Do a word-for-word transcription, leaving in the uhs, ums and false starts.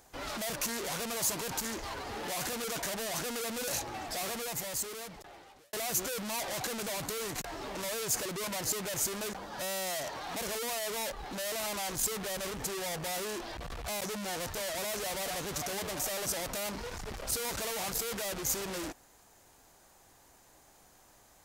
markii wax ka mid ah sonkortii wax ka mid ah kabo wax ka mid ah milix wax ka mid ah faasuulad laasteed ma oo ka mid ah cuntooyinka noocyada kala duwan baan soo gaarsiinay ee marka loo eego meelahan aan soo gaarnay runtii waa baahi aad u muuqato oo colaad iyo abaar ka jirta waddanka saa la socotaan sidoo kale waxaan soo gaarsiinay